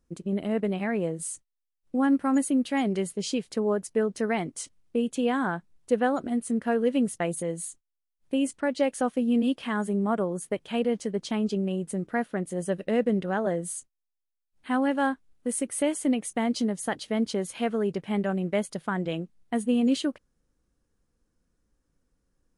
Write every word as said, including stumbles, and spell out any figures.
in urban areas. One promising trend is the shift towards build-to-rent, B T R, developments and co-living spaces. These projects offer unique housing models that cater to the changing needs and preferences of urban dwellers. However, the success and expansion of such ventures heavily depend on investor funding, as the initial